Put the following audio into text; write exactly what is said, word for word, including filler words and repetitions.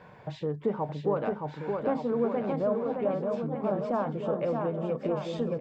是最好不过的，最好不过的。但是如果在你没有目标的情况下，就是哎，我觉得你也可以试着